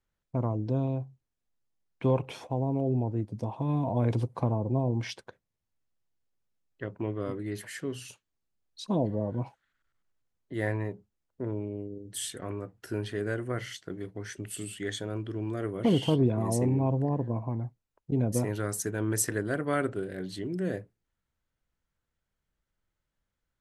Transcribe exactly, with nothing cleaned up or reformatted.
Herhalde dört falan olmadıydı daha ayrılık kararını almıştık. Yapma be abi, geçmiş olsun. Sağ ol be abi. Yani ıı, işte anlattığın şeyler var. Tabii hoşnutsuz yaşanan durumlar Tabii var. tabii ya, Yine onlar senin var da hani yine de seni rahatsız eden meseleler vardı Erciğim de.